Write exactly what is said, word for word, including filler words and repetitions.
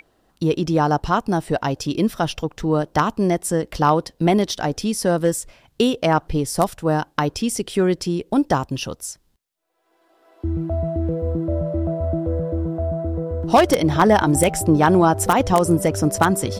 Ihr idealer Partner für I T-Infrastruktur, Datennetze, Cloud, Managed I T-Service, E R P-Software, I T-Security und Datenschutz. Heute in Halle am sechsten Januar zweitausendsechsundzwanzig.